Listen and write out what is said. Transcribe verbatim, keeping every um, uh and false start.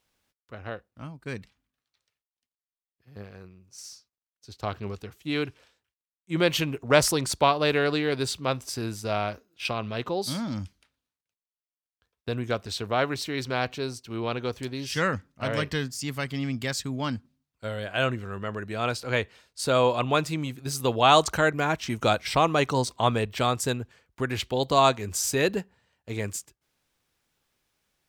Bret Hart. Oh, good. And just talking about their feud. You mentioned Wrestling Spotlight earlier. This month's is uh, Shawn Michaels. Mm. Then we got the Survivor Series matches. Do we want to go through these? Sure. All I'd right. like to see if I can even guess who won. All right. I don't even remember, to be honest. Okay. So on one team, you've, this is the wild card match. You've got Shawn Michaels, Ahmed Johnson, British Bulldog, and Sid against